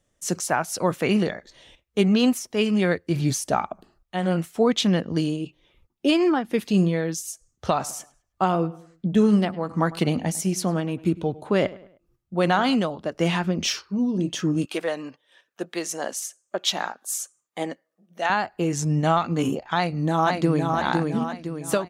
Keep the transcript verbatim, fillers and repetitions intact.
success or failure. It means failure if you stop. And unfortunately, in my fifteen years plus of doing network marketing, I see so many people quit when I know that they haven't truly, truly given the business a chance. And that is not me. I'm not I'm doing not that. Doing, not doing so